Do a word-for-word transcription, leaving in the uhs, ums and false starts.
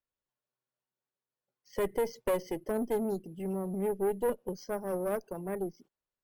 Cette espèce est endémique du mont Murud au Sarawak en Malaisie.